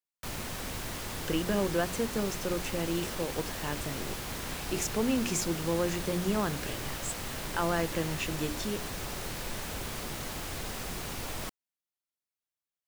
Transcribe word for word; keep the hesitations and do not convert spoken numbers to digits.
Príbehov dvadsiateho storočia rýchlo odchádzajú. Ich spomienky sú dôležité nielen pre nás, ale aj pre naše deti